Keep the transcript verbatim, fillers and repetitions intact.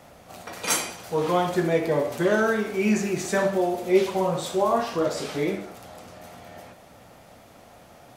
We're going to make a very easy, simple acorn squash recipe.